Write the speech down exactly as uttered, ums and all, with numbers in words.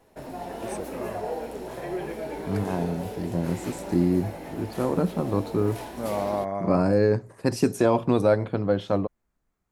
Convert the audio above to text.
Nein, Digga, es ist die Britta oder Charlotte. Ja. Weil, hätte ich jetzt ja auch nur sagen können, weil Charlotte